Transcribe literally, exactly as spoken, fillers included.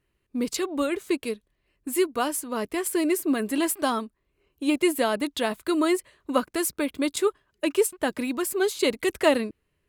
مےٚ چھےٚ بٔڑ فکر ز بس واتیا سٲنس منزلس تام ییٚتہ زیادٕ ٹریفِکہٕ مٔنٛزۍ وقتس پیٹھ مےٚ چھُ أکس تقریبس منٛز شرکت کرٕنۍ۔